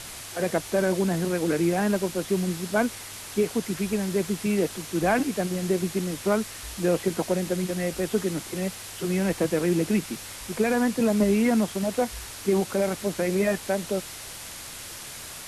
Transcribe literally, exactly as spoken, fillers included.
para captar algunas irregularidades en la corporación municipal que justifiquen el déficit estructural y también el déficit mensual de doscientos cuarenta millones de pesos que nos tiene sumido en esta terrible crisis. Y claramente las medidas no son otras que buscar las responsabilidades tanto